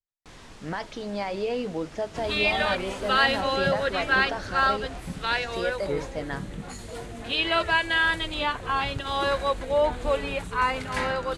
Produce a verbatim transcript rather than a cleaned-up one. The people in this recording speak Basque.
Makinaiei bultzatzailean abizena nazierak batuta jarri zieten izena. Kilo Bananen, ja, ein Euro, Brokkoli, ein Euro.